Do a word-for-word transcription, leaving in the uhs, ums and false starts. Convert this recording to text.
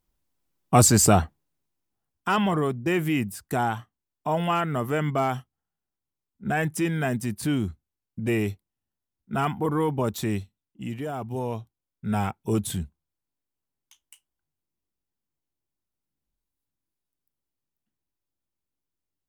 Ọsịsa. A mụrụ David ka ọnwa Nọvemba nineteen ninety-two dị na mkpụrụ ụbọchị iri abụọ na otu.